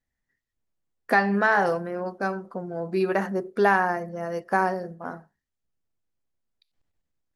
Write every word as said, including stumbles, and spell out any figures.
Calmado, me evocan como vibras de playa, de calma.